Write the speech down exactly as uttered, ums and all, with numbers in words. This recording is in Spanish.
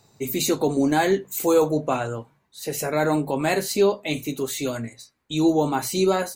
El edificio comunal fue ocupado, se cerraron comercio e instituciones, y hubo masivas